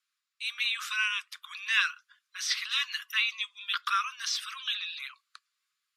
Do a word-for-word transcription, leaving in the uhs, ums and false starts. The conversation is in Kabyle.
imi yufrar deg unnar aseklan ayen iwumi qqaren asefru ilelli.